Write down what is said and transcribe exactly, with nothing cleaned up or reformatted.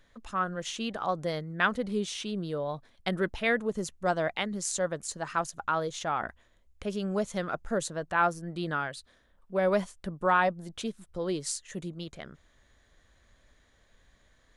Upon Rashid al-Din mounted his she-mule and repaired with his brother and his servants to the house of Ali Shar, taking with him a purse of a thousand dinars, wherewith to bribe the chief of police should he meet him.